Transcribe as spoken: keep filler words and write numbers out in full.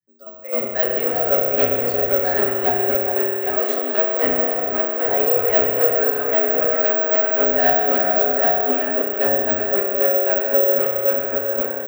donde está lleno de opiniones personales, que no son muy buenas. Ahí obviamente nuestro camino de la felicidad, la felicidad,